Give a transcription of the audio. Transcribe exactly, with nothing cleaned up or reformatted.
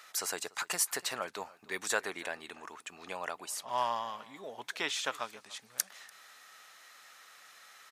앞서서 이제 팟캐스트 채널도 뇌부자들이란 이름으로 좀 운영을 하고 있습니다. 아, 이거 어떻게 시작하게 되신 거예요?